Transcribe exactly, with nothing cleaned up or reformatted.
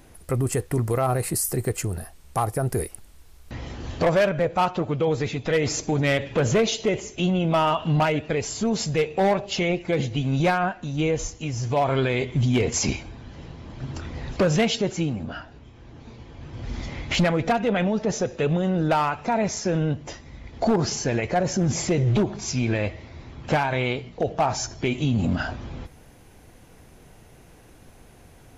produce tulburare și stricăciune. Partea întâi. Proverbe patru cu douăzeci și trei spune: păzește-ți inima mai presus de orice, căci din ea ies izvoarele vieții. Păzește-ți inima. Și ne-am uitat de mai multe săptămâni la care sunt cursele, care sunt seducțiile care o pasc pe inimă.